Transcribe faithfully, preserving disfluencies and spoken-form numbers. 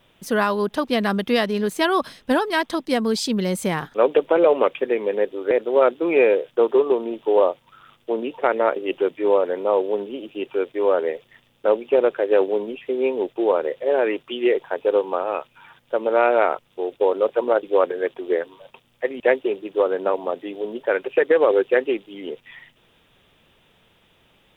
ဆိုတာကိုထုတ်ပြန်တာမတွေ့ရသေးလို့ဆရာတို့ဘယ်တော့မှထုတ်ပြန်မှုရှိမလဲဆရာနောက်တစ်ပတ်လောက်မှဖြစ်နေမယ်နဲ့တူတယ်သူကသူ့ရဲ့ဒေါက်တာလူမီကိုကဝန်ကြီးဌာနအရေးအတွက်ပြောရတယ်နောက်ဝန်ကြီးအရေးအတွက်ပြောရတယ်နောက်ပြီးကြတော့ခါကျဝန်ကြီးစင်းရင်းကိုပို့ရတယ်အဲ့ဒါတွေပြီးတဲ့အခါကျတော့မှသမ္မတကဟိုပေါ်တော့သမ္မတဒီကောတယ်လည်းတူတယ်အဲ့ဒီတန်းချိန်ပြီးသွားတဲ့နောက်မှာဒီဝန်ကြီးဌာနတစ်ဆက်တည်းပါပဲတန်းချိန်ပြီး